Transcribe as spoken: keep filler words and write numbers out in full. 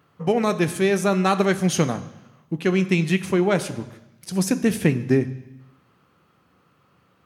bom na defesa, nada vai funcionar. O que eu entendi que foi o Westbrook. Se você defender,